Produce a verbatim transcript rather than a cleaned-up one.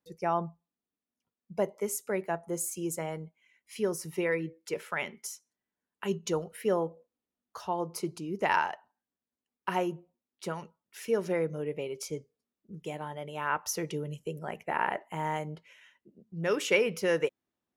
with y'all. But this breakup this season feels very different. I don't feel called to do that. I don't feel very motivated to get on any apps or do anything like that. And no shade to the